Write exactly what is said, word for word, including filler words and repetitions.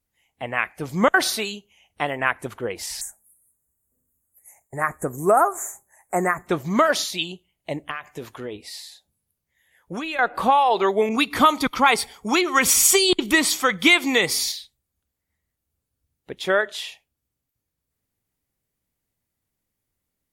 an act of mercy, and an act of grace. An act of love, an act of mercy, an act of grace. We are called, or when we come to Christ, we receive this forgiveness. But church,